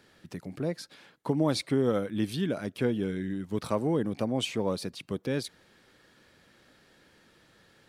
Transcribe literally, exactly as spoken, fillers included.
complexe. Comment est-ce que les villes accueillent vos travaux et notamment sur cette hypothèse ?